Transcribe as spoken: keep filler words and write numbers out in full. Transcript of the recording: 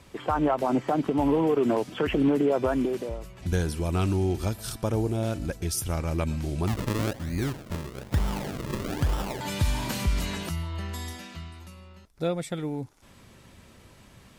پاکستان یا افغانستان کې موږ وګورو نو سوشل میډیا باندې د ځوانانو غږ خبرونه ل اسرار علم مومند د مشلو